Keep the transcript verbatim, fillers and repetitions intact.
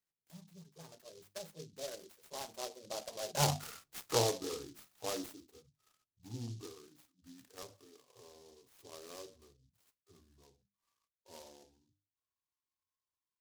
Anti-inflammatory, especially berries. That's why I'm talking about them right now. Strawberries, quercetin, blueberries, the anti-thiamines in them. Um,